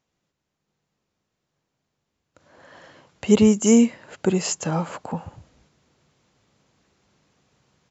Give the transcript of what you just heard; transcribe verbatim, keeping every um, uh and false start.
перейди в приставку